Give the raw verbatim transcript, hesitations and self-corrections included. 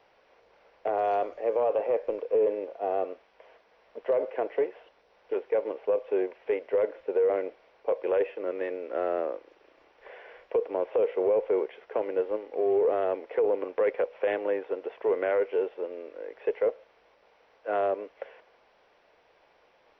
um, have either happened in um, drug countries, because governments love to feed drugs to their own population and then uh, put them on social welfare, which is communism, or um, kill them and break up families and destroy marriages and et cetera. Um,